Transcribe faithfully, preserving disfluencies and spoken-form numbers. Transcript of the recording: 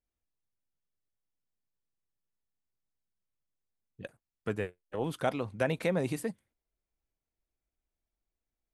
Ya. Pues debo buscarlo. ¿Dani qué me dijiste?